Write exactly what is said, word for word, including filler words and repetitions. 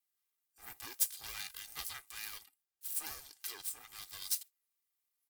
Let's play another round from California Host.